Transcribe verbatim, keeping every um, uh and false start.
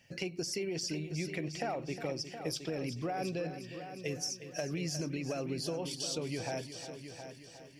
take this seriously. You can tell because it's clearly branded, it's uh, reasonably well resourced, so you had